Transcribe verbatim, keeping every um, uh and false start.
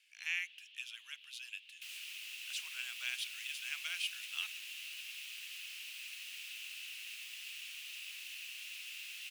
act as a representative. That's what an ambassador is. An ambassador is not